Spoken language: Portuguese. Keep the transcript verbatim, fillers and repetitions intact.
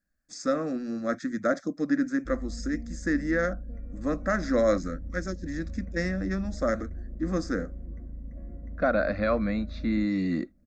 São uma atividade que eu poderia dizer para você que seria vantajosa, mas eu acredito que tenha e eu não saiba. E você? Cara, realmente